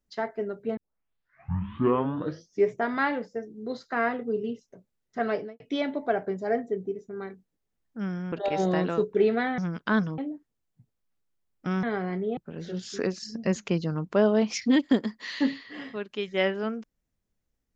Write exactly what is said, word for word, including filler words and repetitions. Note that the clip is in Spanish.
Ya que no piensa. Pues, si está mal, usted busca algo y listo. O sea, no hay, no hay tiempo para pensar en sentirse mal. Mm, porque no, está lo... su prima. Mm, ah, no. Mm. Ah, Daniela. Por eso es, es, es que yo no puedo ver. Porque ya son